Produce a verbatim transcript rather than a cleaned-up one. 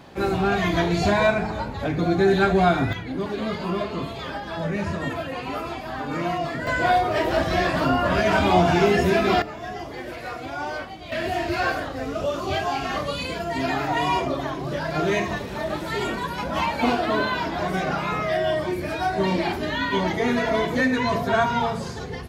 Nada más legalizar al Comité del Agua, no venimos por otros, por eso, por eso, por eso, sí, sí. A ver, ¿con qué, con qué demostramos